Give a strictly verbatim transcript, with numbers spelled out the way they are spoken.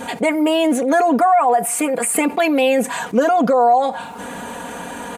that means little girl. It sim- simply means little girl